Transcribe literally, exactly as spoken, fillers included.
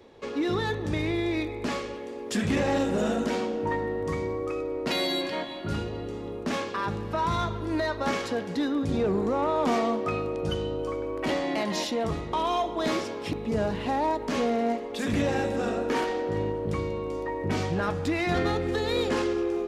You and me together. I vowed never to do you wrong, and she'll always keep you happy together. Now, dear, the thing